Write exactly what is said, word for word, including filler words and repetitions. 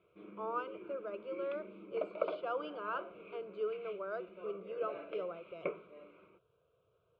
on the regular is showing up and doing the work when you don't feel like it.